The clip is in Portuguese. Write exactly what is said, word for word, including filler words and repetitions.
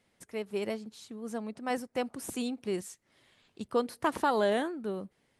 escrever, a gente usa muito mais o tempo simples. E quando tu tá falando,